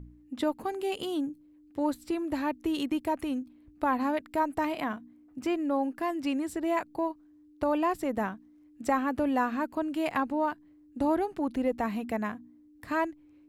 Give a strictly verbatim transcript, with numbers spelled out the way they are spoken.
ᱡᱚᱠᱷᱚᱱ ᱜᱮ ᱤᱧ ᱯᱚᱥᱪᱤᱢ ᱫᱷᱟᱹᱨᱛᱤ ᱤᱫᱤ ᱠᱟᱛᱮᱧ ᱯᱟᱲᱦᱟᱣᱮᱫ ᱠᱟᱱ ᱛᱟᱦᱮᱸᱜᱼᱟ ᱡᱮ ᱱᱚᱝᱠᱟᱱ ᱡᱤᱱᱤᱥ ᱨᱮᱭᱟᱜ ᱠᱚ ᱛᱚᱞᱟᱥ ᱮᱫᱟ ᱡᱟᱦᱟᱸ ᱫᱚ ᱞᱟᱦᱟ ᱠᱷᱚᱱ ᱜᱮ ᱟᱵᱚᱣᱟᱜ ᱫᱷᱚᱨᱚᱢ ᱯᱩᱛᱷᱤ ᱨᱮ ᱛᱟᱦᱮᱸ ᱠᱟᱱᱟ, ᱠᱷᱟᱱ